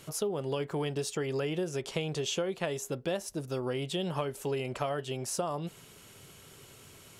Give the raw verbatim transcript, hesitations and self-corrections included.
Council and local industry leaders are keen to showcase the best of the region, hopefully encouraging some